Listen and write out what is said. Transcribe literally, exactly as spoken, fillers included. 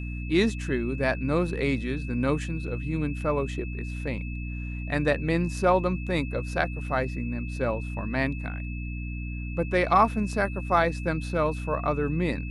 It is true that in those ages the notions of human fellowship is faint, and that men seldom think of sacrificing themselves for mankind. But they often sacrifice themselves for other men,